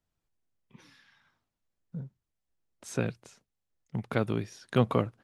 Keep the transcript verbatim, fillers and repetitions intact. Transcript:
Certo. Um bocado isso. Concordo.